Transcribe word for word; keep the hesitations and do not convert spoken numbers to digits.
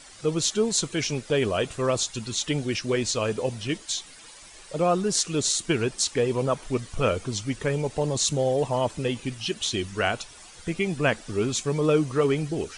There was still sufficient daylight for us to distinguish wayside objects, and our listless spirits gave an upward perk as we came upon a small, half-naked gypsy brat picking blackberries from a low-growing bush.